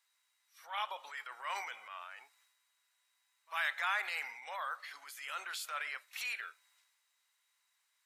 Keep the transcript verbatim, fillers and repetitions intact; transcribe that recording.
Probably the Roman mine. By a guy named Mark, who was the understudy of Peter.